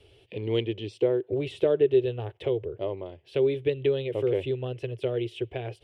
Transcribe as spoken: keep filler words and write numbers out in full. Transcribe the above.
And when did you start? We started it in October. Oh, my. So we've been doing it for okay. a few months, and it's already surpassed